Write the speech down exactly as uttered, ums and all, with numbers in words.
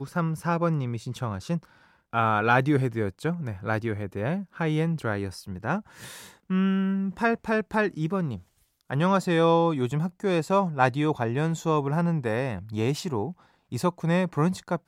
구삼사 번님이 신청하신 아, 라디오헤드였죠. 네, 라디오헤드의 하이 앤 드라이였습니다. 음, 팔팔팔이 번님. 안녕하세요. 요즘 학교에서 라디오 관련 수업을 하는데 예시로 이석훈의 브런치 카페